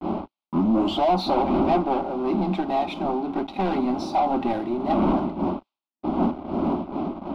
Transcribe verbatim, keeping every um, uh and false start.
He was also a member of the International Libertarian Solidarity Network.